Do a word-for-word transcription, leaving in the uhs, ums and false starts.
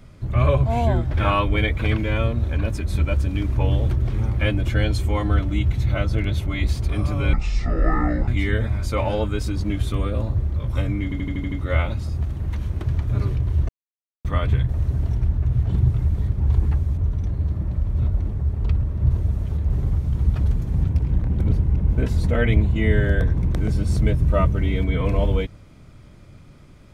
Oh, oh. shoot. Uh, when it came down, and that's it. So that's a new pole. Yeah. And the transformer leaked hazardous waste into oh, the soil here. Bad, so yeah. all of this is new soil oh. and new, new, new grass. That's a project. This starting here, this is Smith property, and we own all the way